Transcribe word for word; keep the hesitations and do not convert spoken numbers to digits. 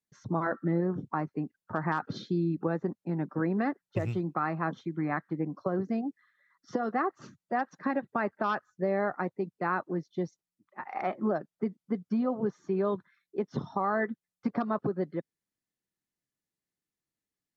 smart move. I think perhaps she wasn't in agreement, judging mm-hmm. by how she reacted in closing. So that's that's kind of my thoughts there. I think that was just, uh, look, the, the deal was sealed. It's hard to come up with a